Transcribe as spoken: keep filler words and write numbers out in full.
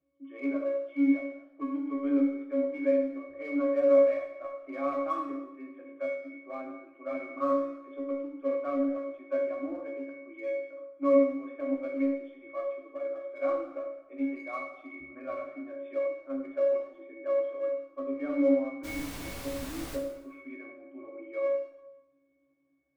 Genova Sicilia, con tutto quello che stiamo vivendo, è una terra aperta che ha tante potenzialità spirituali, culturali, umane e soprattutto tante capacità di amore e di accoglienza. Noi non possiamo permetterci di farci rubare la speranza e di piegarci nella rassegnazione, anche se a volte ci sentiamo soli, ma dobbiamo aprirci con fiducia per costruire un futuro migliore.